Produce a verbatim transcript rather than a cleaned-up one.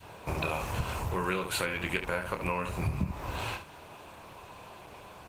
And, uh, we're real excited to get back up north and